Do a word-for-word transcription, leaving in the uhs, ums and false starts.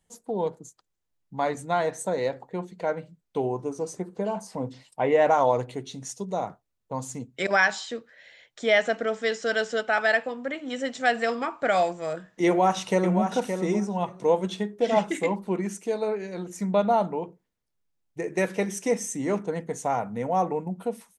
todas. Mas nessa época eu ficava em todas as recuperações. Aí era a hora que eu tinha que estudar. Então, assim... Eu acho que essa professora sua tava era com preguiça de fazer uma prova. Eu acho que ela eu nunca que ela fez nunca... uma prova de recuperação, por isso que ela, ela se embananou. Deve que ela esqueceu também, pensar, ah, nenhum aluno nunca